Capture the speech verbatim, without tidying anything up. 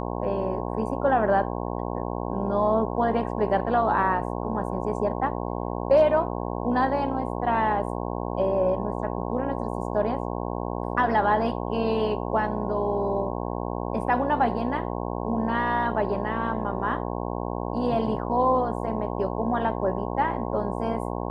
eh, físico, la verdad, no podría explicártelo a, como a ciencia cierta, pero una de nuestras, eh, nuestra cultura, nuestras historias, hablaba de que cuando estaba una ballena, una ballena mamá, y el hijo se metió como a la cuevita, entonces